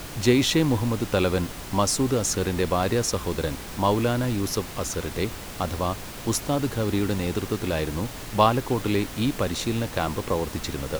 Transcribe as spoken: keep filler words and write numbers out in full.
ജെയ്ഷെ മുഹമ്മദ് തലവൻ മസൂദ് അസ്ഹറിൻ്റെ ഭാര്യാ സഹോദരൻ മൗലാന യൂസഫ് അസ്ഹറിൻ്റെ അഥവാ ഉസ്താദ് ഘൗരിയുടെ നേതൃത്വത്തിലായിരുന്നു ബാലക്കോട്ടിലെ ഈ പരിശീലന ക്യാമ്പ് പ്രവർത്തിച്ചിരുന്നത്.